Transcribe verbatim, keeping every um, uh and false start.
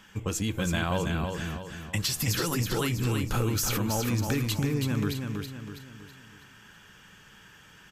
was even was out, even out, and, out, and just these and really blatantly posts from all these big community members. members.